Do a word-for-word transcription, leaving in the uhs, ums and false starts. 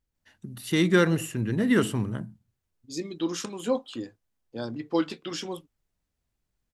Şeyi görmüşsündür. Ne diyorsun buna? Bizim bir duruşumuz yok ki. Yani bir politik duruşumuz